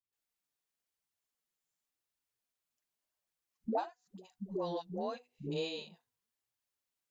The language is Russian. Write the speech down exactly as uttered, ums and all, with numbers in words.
сказки голубой феи.